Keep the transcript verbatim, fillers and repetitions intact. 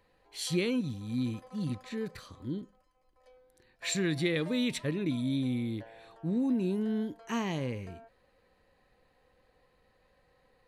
闲倚一枝藤。世界微尘里，无宁爱。